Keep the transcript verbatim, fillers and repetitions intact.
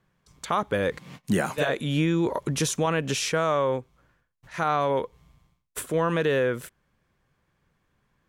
topic. Yeah. That you just wanted to show how formative